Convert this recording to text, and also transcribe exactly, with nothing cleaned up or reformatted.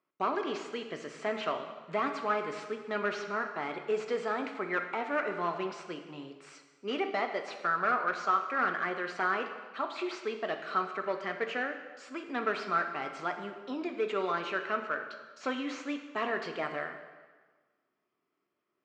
Quality sleep is essential. That's why the Sleep Number Smart Bed is designed for your ever-evolving sleep needs. Need a bed that's firmer or softer on either side? Helps you sleep at a comfortable temperature? Sleep Number Smart Beds let you individualize your comfort, so you sleep better together.